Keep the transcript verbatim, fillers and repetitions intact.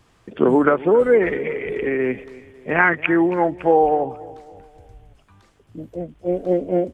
Il procuratore è, è anche uno un po' un, un, un,